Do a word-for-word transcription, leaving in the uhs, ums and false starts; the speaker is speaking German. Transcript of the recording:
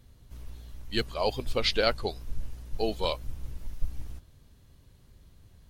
Wir brauchen Verstärkung. Over.